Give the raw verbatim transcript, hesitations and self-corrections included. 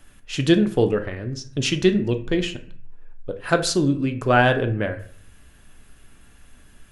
She didn't fold her hands, and she didn't look patient, but absolutely glad and merry.